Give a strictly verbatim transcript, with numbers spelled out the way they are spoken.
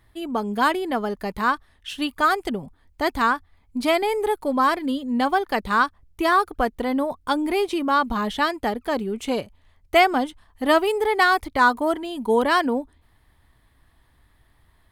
બંગાળી નવલકથા 'શ્રીકાંત'નું તથા જૈનેન્દ્ર કુમારની નવલકથા 'ત્યાગપત્ર'નું અંગ્રેજીમાં ભાષાંતર કર્યું છે તેમજ રવીન્દ્રનાથ ટાગોરની 'ગોરા'નું